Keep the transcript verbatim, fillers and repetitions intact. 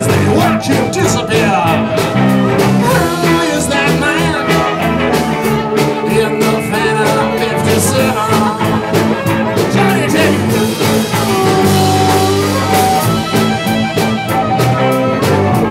They watch him disappear. Who is that man in the Phantom fifty-seven? Johnny Depp.